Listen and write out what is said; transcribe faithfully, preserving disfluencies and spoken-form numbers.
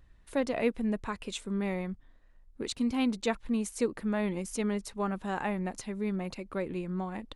Freda opened the package from Miriam, which contained a Japanese silk kimono similar to one of her own that her roommate had greatly admired.